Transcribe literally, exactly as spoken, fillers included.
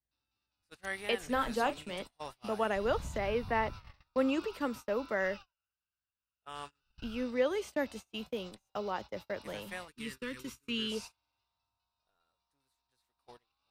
So try again. It's not judgment, but what I will say is that when you become sober, um, you really start to see things a lot differently. You start to see